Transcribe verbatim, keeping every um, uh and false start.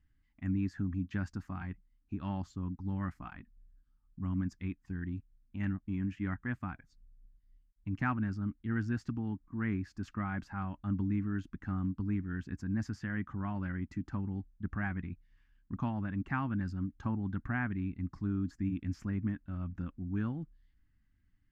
and these whom he justified, he also glorified. Romans eight thirty and Engiar five. In Calvinism, irresistible grace describes how unbelievers become believers. It's a necessary corollary to total depravity. Recall that in Calvinism, total depravity includes the enslavement of the will